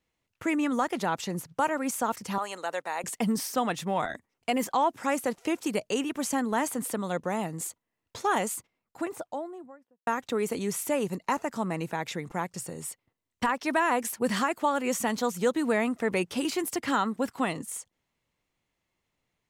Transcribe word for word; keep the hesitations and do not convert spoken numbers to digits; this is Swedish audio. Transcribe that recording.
premium luggage options, buttery soft Italian leather bags, and so much more. And is all priced at fifty to eighty percent less than similar brands. Plus, Quince only works with factories that use safe and ethical manufacturing practices. Pack your bags with high-quality essentials you'll be wearing for vacations to come with Quince.